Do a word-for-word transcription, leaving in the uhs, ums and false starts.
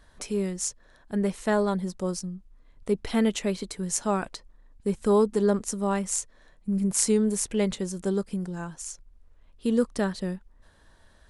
Tears, and they fell on his bosom. They penetrated to his heart. They thawed the lumps of ice and consumed the splinters of the looking-glass. He looked at her.